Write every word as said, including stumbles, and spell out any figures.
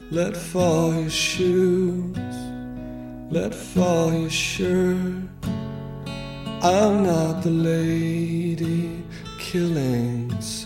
Let fall your shoes, let fall your shirt. I'm not the lady killing